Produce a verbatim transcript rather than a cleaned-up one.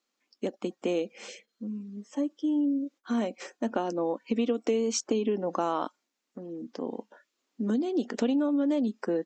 やっていて、うん、最近、はい、なんかあの、ヘビロテしているのが、うんと、胸肉、鶏の胸肉